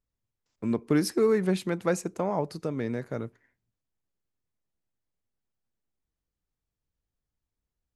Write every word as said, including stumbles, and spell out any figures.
No- Por isso que o investimento vai ser tão alto também, né, cara?